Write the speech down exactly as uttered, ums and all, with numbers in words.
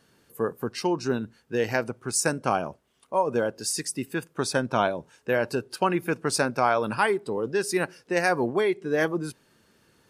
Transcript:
For, for children, they have the percentile. Oh, they're at the sixty-fifth percentile. They're at the twenty-fifth percentile in height or this, you know. They have a weight. They have this.